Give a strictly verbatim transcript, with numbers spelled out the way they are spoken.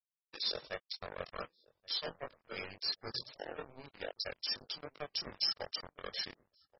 This affects, however, somewhat ways with foreign media attention to the cartoon's controversy.